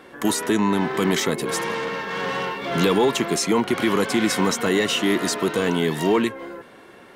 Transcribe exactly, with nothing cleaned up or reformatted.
пустынным помешательством. Для Волчека съемки превратились в настоящее испытание воли,